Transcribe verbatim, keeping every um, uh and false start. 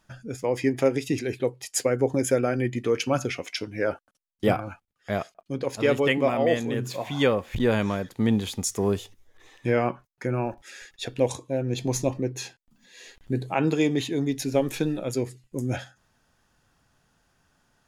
es war auf jeden Fall richtig. Ich glaube, die zwei Wochen ist alleine die Deutsche Meisterschaft schon her. Ja, ja. ja. Und auf also der wollten wir mal, auch. Ich denke mal, jetzt vier, vier haben wir jetzt mindestens durch. Ja, genau. Ich habe noch, ähm, ich muss noch mit, mit André mich irgendwie zusammenfinden. Also um,